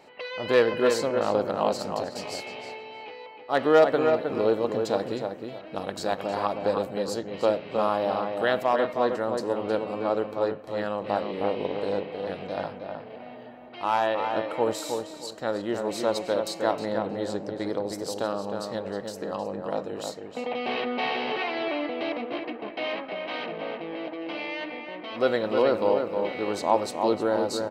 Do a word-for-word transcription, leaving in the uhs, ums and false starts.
I'm David Grissom, and I live in Austin, Texas. I grew up in Louisville, Kentucky, not exactly a hotbed of music, but my uh, grandfather played drums a little bit, my mother played piano about a little bit, and uh, I, of course, kind of the usual suspects got me into music, the Beatles, the Stones, Hendrix, the Allman Brothers. Living in Louisville, there was all this bluegrass,